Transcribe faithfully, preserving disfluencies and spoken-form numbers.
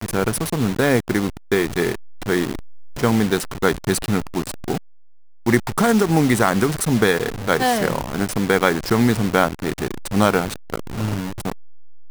기사를 썼었는데, 그리고 그때 이제 저희 김병민 데스크가 데스킹을 보고 있었고, 우리 북한 전문 기자 안정석 선배가 있어요. 네. 안정석 선배가 이제 주영민 선배한테 이제 전화를 하셨더라고요. 음. 그래서